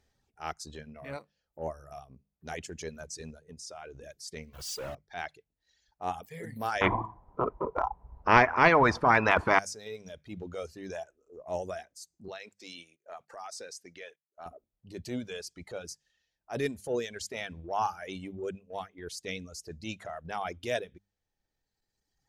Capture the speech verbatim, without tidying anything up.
oxygen or, yep. or um, nitrogen that's in the inside of that stainless uh, packet. Uh, my, I, I always find that fascinating that people go through that all that lengthy uh, process to get uh, get to this, because I didn't fully understand why you wouldn't want your stainless to decarb. Now I get it.